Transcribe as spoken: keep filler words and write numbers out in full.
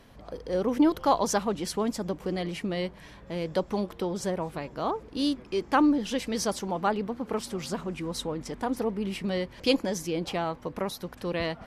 Równiutko o zachodzie słońca dopłynęliśmy do punktu zerowego i tam żeśmy zacumowali, bo po prostu już zachodziło słońce. Tam zrobiliśmy piękne zdjęcia, po prostu, które